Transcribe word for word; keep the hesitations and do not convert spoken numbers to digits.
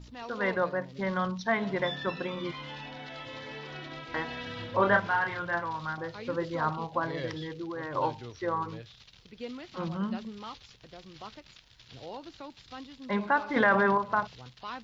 Lo vedo perché non c'è il diretto Brindisi o da Bari o da Roma. Adesso vediamo quale delle due opzioni. Mm-hmm. E infatti l'avevo fatto